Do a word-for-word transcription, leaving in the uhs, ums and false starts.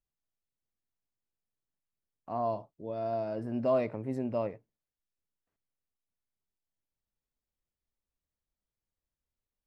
اه، وزندايا، كان في زندايا.